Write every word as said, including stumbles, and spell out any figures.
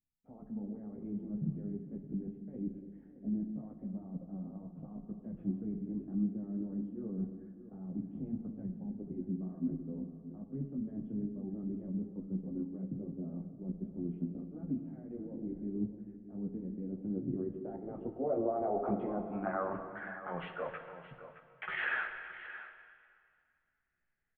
talk about where our agent or security fits in this space, and then talk about uh, our cloud protection. So if you're in Amazon or Azure, uh, we can protect both of these environments. So I'll bring some mentions, but we're going to be heavily focused on the rest of uh, what the solution does. So that's entirely what we do uh, within the data center security stack. And as we go along, I will continue to narrow our scope.